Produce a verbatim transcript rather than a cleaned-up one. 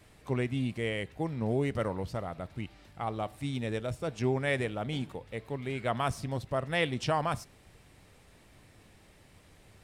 mercoledì che è con noi, però lo sarà da qui alla fine della stagione, dell'amico e collega Massimo Sparnelli. Ciao Massimo.